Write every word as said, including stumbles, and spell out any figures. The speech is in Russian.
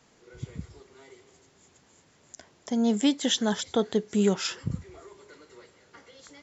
ты не видишь на что ты пьешь